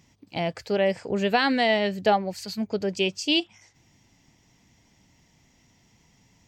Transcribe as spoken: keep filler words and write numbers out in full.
których używamy w domu w stosunku do dzieci,